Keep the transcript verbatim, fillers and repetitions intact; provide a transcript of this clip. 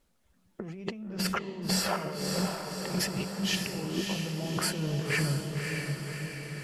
Reading the scrolls, however, takes a huge toll on the monk's illusion.